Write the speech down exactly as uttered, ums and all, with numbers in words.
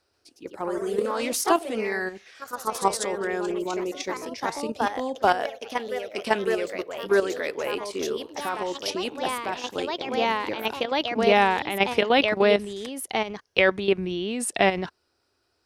you're probably leaving all your stuff in your hostel room, and you want to make sure you're trusting people, but it can be it can be a really great way to travel cheap, especially in yeah, and I feel like with yeah, and I feel like with Airbnbs and Airbnbs and